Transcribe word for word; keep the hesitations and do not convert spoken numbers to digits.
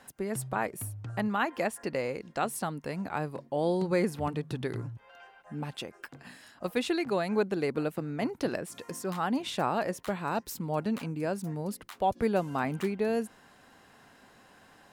Space Spice. And my guest today does something I've always wanted to do. Magic. Officially going with the label of a mentalist, Suhani Shah is perhaps modern India's most popular mind readers.